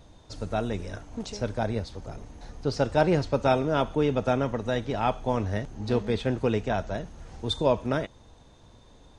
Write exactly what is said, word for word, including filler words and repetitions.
अस्पताल ले गया, सरकारी अस्पताल। तो सरकारी अस्पताल में आपको ये बताना पड़ता है कि आप कौन हैं। जो पेशेंट को लेके आता है उसको अपना